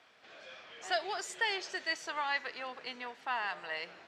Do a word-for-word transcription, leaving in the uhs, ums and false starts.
So, what stage did this arrive at your in your family?